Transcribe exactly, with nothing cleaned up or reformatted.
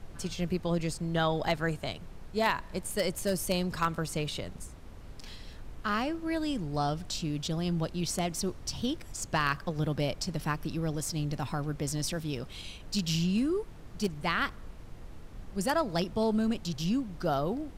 teaching to people who just know everything. Yeah, it's it's those same conversations. I really love too, Jillian, what you said. So take us back a little bit to the fact that you were listening to the Harvard Business Review. Did you, did that, was that a light bulb moment? Did you go